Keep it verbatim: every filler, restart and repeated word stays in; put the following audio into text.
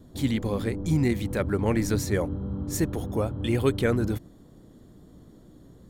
équilibrerait inévitablement les océans. C'est pourquoi les requins ne devraient